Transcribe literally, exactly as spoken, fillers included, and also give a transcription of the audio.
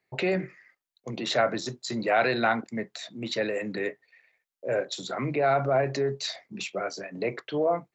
Okay. Und ich habe siebzehn Jahre lang mit Michael Ende äh, zusammengearbeitet. Ich war sein Lektor.